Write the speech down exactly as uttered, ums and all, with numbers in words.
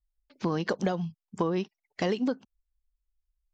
với cộng đồng, với cái lĩnh vực